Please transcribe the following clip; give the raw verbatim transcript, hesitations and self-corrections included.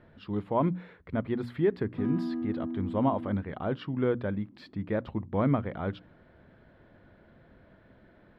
Schulform. Knapp jedes vierte Kind geht ab dem Sommer auf eine Realschule. Da liegt die Gertrud Bäumer Realschule